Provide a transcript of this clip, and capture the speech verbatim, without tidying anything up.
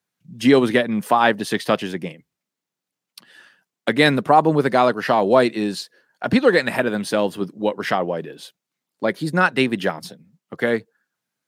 Gio was getting five to six touches a game. Again, the problem with a guy like Rachaad White is uh, people are getting ahead of themselves with what Rachaad White is. Like, he's not David Johnson, okay?